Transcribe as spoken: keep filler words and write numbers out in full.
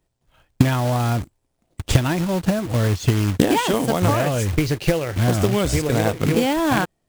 Now, uh, can I hold him, or is he? Yeah, yes, sure. Why not? Really? He's a killer. What's the worst that's going to happen? Yeah.